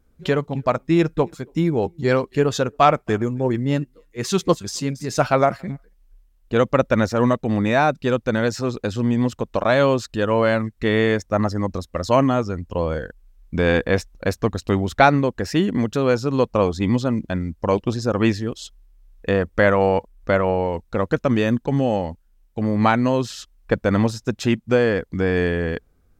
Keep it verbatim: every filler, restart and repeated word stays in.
quiero compartir tu objetivo, quiero, quiero ser parte de un movimiento. Eso es lo que sí empieza a jalar gente. Quiero pertenecer a una comunidad, quiero tener esos, esos mismos cotorreos, quiero ver qué están haciendo otras personas dentro de, de est- esto que estoy buscando, que sí, muchas veces lo traducimos en, en productos y servicios, eh, pero, pero creo que también como, como humanos que tenemos este chip de, de,